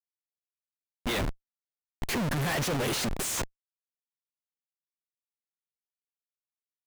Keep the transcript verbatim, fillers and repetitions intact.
Yeah. Congratulations.